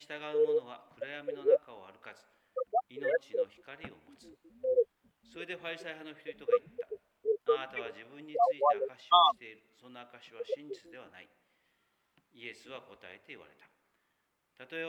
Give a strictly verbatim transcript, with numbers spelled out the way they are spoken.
従う者は暗闇の中を歩かず、命の光を持つ。それでファリサイ派の人々が言った。あなたは自分について証しをしている。その証しは真実ではない。イエスは答えて言われた。たとえ